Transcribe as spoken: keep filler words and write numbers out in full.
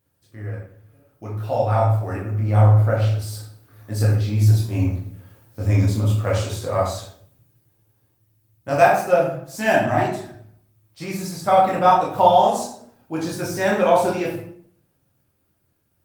Spirit would call out for it. It would be our precious, instead of Jesus being the thing that's most precious to us. Now that's the sin, right? Jesus is talking about the cause, which is the sin, but also the